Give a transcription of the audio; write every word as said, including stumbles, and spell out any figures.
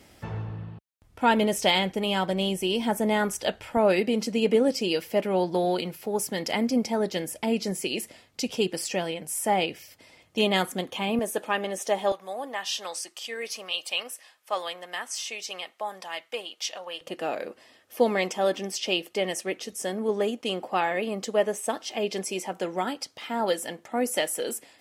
Prime Minister Anthony Albanese has announced a probe into the ability of federal law enforcement and intelligence agencies to keep Australians safe. The announcement came as the Prime Minister held more national security meetings following the mass shooting at Bondi Beach a week ago. Former Intelligence Chief Dennis Richardson will lead the inquiry into whether such agencies have the right powers and processes